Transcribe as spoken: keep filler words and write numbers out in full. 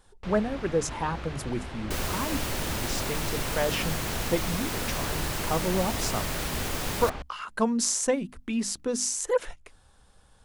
Whenever this happens with you, I get the distinct impression that you are trying to cover up something. For Occam's sake, be specific.